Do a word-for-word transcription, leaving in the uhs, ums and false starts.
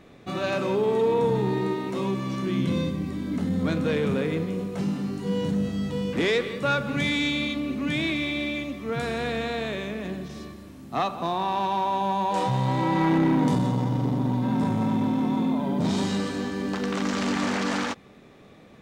That old oak tree, when they lay me, if the green, green grass upon.